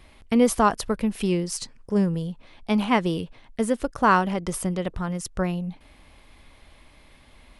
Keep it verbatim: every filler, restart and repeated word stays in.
and his thoughts were confused, gloomy, and heavy, as if a cloud had descended upon his brain.